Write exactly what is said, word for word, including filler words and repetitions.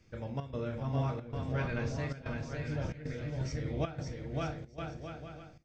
And my mama, like, my mama, my friend, and I say, and I say, say what, say what, what, what, what.